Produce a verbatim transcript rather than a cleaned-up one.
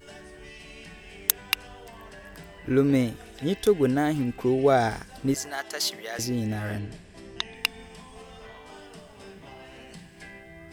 Lome ni Togo na hinkro wa ni sinata shiriazi yinaran.